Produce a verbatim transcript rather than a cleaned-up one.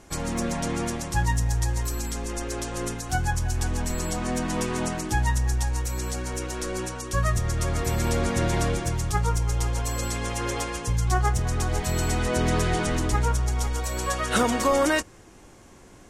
I'm gonna